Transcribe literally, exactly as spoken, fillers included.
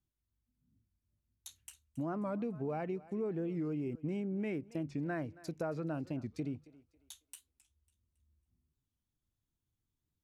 Muhammadu Buhari kúrò lórí oyè ní May twenty-nine, two thousand twenty-three.